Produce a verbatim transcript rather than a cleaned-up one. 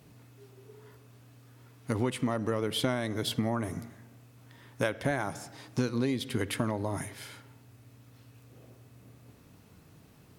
of which my brother sang this morning, that path that leads to eternal life.